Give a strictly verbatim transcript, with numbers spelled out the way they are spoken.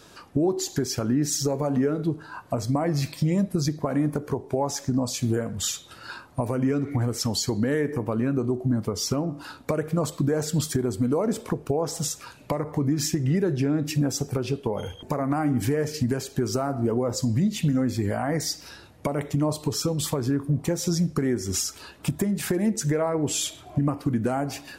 outros especialistas avaliando as mais de quinhentas e quarenta propostas que nós tivemos, avaliando com relação ao seu mérito, avaliando a documentação, para que nós pudéssemos ter as melhores propostas para poder seguir adiante nessa trajetória. O Paraná investe, investe pesado, e agora são vinte milhões de reais, para que nós possamos fazer com que essas empresas, que têm diferentes graus de maturidade,